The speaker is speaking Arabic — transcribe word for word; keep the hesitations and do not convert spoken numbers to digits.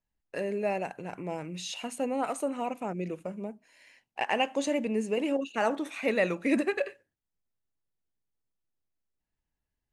آه، لا لا لا، ما مش حاسه ان انا اصلا هعرف اعمله، فاهمه؟ انا الكشري بالنسبه لي هو حلاوته في حلله كده.